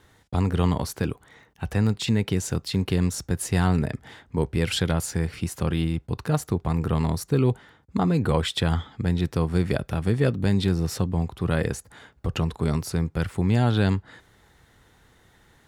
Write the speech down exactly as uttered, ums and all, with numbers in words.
Pan Grono o stylu. A ten odcinek jest odcinkiem specjalnym, bo pierwszy raz w historii podcastu Pan Grono o stylu mamy gościa. Będzie to wywiad, a wywiad będzie z osobą, która jest początkującym perfumiarzem,